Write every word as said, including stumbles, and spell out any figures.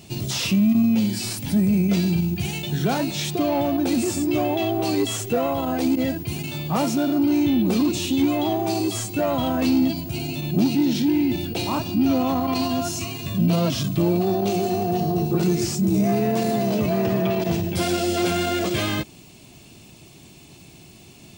чистый. Жаль, что он весной стает, озорным ручьем станет, убежит от нас наш добрый снег.